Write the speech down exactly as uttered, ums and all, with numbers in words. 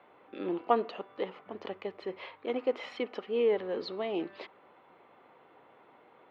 من قنت تحطيه في قنت راه كت يعني كتحسي بتغيير زوين.